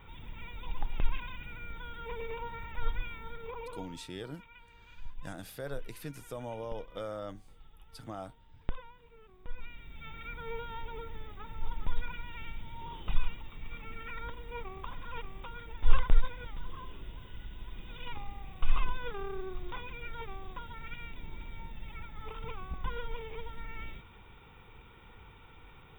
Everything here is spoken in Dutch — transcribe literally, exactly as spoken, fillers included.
Communiceren. Ja, en verder, ik vind het allemaal wel, uh, zeg maar...